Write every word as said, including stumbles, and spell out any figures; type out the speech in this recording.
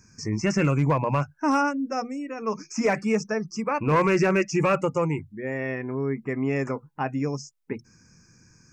Ciencia se lo digo a mamá. Anda, míralo. Si aquí está el chivato. No me llame chivato, Tony. Bien, uy, qué miedo. Adiós, pe...